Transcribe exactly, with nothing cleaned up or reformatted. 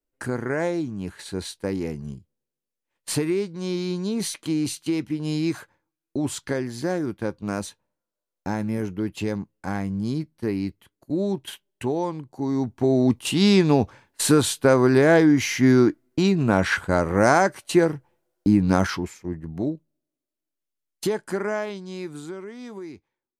крайних состояний. Средние и низкие степени их ускользают от нас, а между тем они-то и ткут тонкую паутину, составляющую и наш характер, и нашу судьбу. Те крайние взрывы